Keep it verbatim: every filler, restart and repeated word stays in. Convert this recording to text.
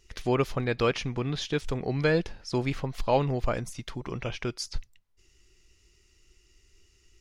Das Projekt wurde von der Deutschen Bundesstiftung Umwelt sowie vom Fraunhofer Institut unterstützt.